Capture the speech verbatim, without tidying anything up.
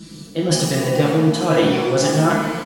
It must have been the devil entirely, was it not?